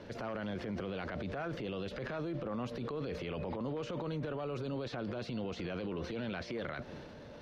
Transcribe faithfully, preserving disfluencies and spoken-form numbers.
Está ahora en el centro de la capital, cielo despejado y pronóstico de cielo poco nuboso con intervalos de nubes altas y nubosidad de evolución en la sierra.